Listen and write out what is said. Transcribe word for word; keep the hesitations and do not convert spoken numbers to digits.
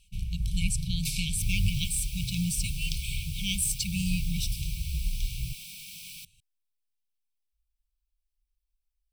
a place called Las Vegas, which I'm assuming has to be restricted.